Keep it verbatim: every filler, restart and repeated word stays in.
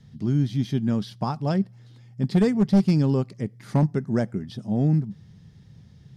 Blues You Should Know Spotlight, and today we're taking a look at Trumpet Records, owned